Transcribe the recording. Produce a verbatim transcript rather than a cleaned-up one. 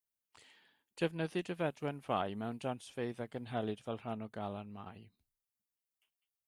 Defnyddid y fedwen fai mewn dansfeydd a gynhelid fel rhan o Galan Mai.